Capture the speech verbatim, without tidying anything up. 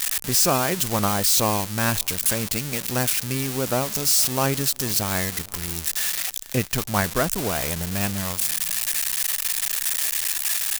Besides, when I saw Master fainting, it left me without the slightest desire to breathe. It took my breath away in a manner of